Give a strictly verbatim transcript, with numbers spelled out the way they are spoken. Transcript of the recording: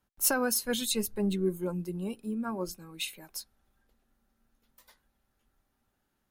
"Całe swe życie spędziły w Londynie i mało znały świat."